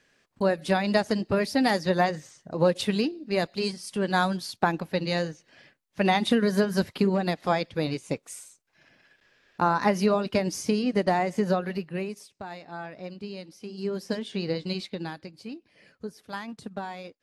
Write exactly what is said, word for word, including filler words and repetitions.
who have joined us in person as well as virtually. We are pleased to announce Bank of India's financial results of Q one F Y twenty-six. Uh, as you all can see, the dais is already graced by our M D and C E O, Sir Shri Rajneesh Karnatak ji, who's flanked by